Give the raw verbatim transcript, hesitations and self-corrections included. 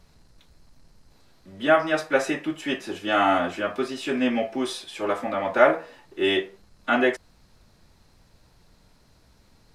bien venir se placer tout de suite. Je viens, je viens positionner mon pouce sur la fondamentale et index